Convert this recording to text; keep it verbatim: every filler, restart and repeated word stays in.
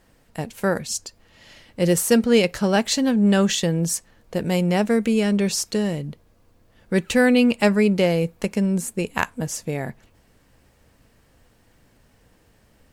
at first. It is simply a collection of notions that may never be understood. Returning every day thickens the atmosphere.